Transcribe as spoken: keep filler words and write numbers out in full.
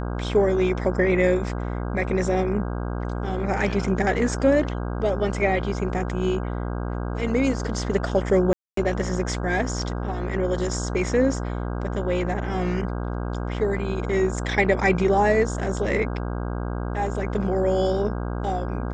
purely procreative mechanism. Um, I do think that is good, but once again, I do think that the, and maybe this could just be the cultural way that this is expressed um, in religious spaces, but the way that um, purity is kind of idealized as like, as like the moral um,